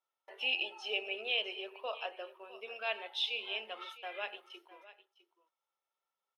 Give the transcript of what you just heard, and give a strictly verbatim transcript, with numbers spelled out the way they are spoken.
ati igihe menyereye ko adakunda imbwa naciye ndamusaba ikiguma